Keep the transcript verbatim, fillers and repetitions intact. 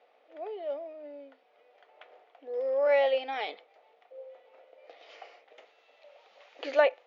Really annoying. Because, like,